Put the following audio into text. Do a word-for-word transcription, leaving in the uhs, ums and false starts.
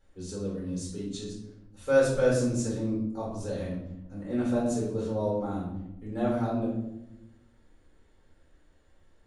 was delivering his speeches, the first person sitting opposite him, an inoffensive little old man who never had no